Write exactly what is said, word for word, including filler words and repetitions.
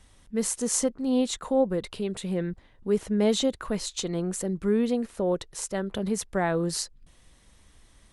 Mister Sidney H. Corbett came to him with measured questionings and brooding thought stamped on his brows.